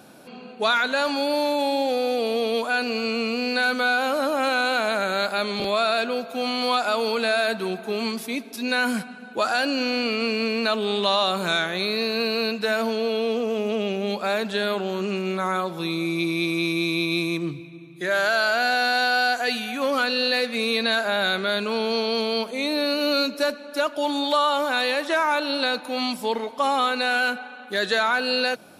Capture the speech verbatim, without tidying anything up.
واعلموا أنما أموالكم وأولادكم فتنة وأن الله عنده أجر عظيم. يا أيها الذين آمنوا إن تتقوا الله يجعل لكم فرقانا يجعل لكم